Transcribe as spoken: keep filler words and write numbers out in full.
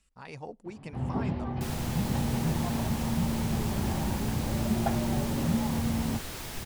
I hope we can find them.